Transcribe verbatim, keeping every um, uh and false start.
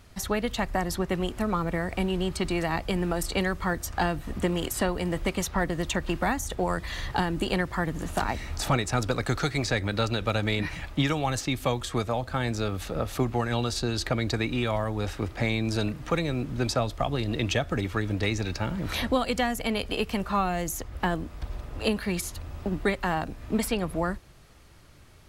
The best way to check that is with a meat thermometer, and you need to do that in the most inner parts of the meat, so in the thickest part of the turkey breast or um, the inner part of the thigh. It's funny, it sounds a bit like a cooking segment, doesn't it? But I mean, you don't want to see folks with all kinds of uh, foodborne illnesses coming to the E R with, with pains and putting in themselves probably in, in jeopardy for even days at a time. Well, it does, and it, it can cause uh, increased uh, missing of work.